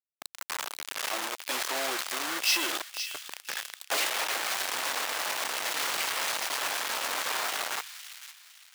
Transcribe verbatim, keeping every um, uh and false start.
I'm looking forward to chills.